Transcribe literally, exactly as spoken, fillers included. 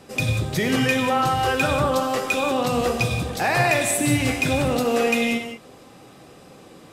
दिल वालों को ऐसी कोई